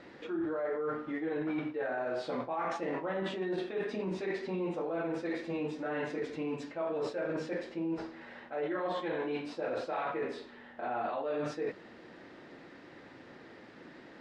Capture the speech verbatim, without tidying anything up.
Screwdriver. You're going to need uh, some box end wrenches, fifteen sixteenths, eleven sixteenths, nine sixteenths, a couple of seven sixteenths. Uh, you're also going to need a set of sockets, uh, eleven sixteenths.